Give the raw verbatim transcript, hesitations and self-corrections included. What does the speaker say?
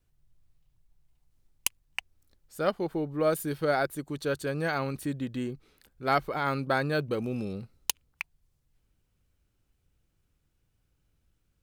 Seƒoƒoblɔ si ƒe atikutsetse nye aŋutiɖiɖi la ƒe aŋgba nye gbemumu.